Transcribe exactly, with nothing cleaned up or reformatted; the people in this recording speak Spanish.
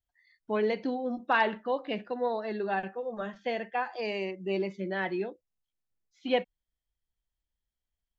ponle tú un palco, que es como el lugar como más cerca eh, del escenario, siete